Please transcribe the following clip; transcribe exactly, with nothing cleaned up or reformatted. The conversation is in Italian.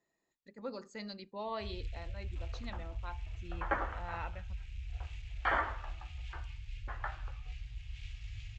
Perché poi col senno di poi eh, noi di vaccini abbiamo fatti, eh, abbiamo fatto